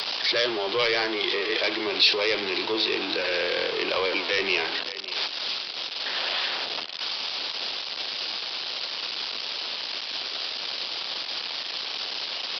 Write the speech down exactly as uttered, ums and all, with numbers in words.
تلاقي الموضوع يعني اجمل شويه من الجزء الاولاني يعني.